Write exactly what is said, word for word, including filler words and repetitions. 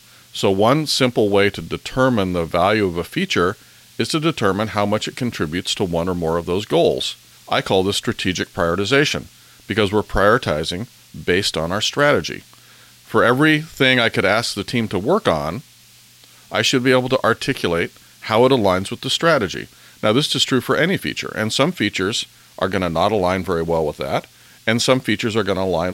So one simple way to determine the value of a feature is to determine how much it contributes to one or more of those goals. I call this strategic prioritization because we're prioritizing based on our strategy. For everything I could ask the team to work on, I should be able to articulate how it aligns with the strategy. Now, this is true for any feature, and some features are going to not align very well with that, and some features are going to align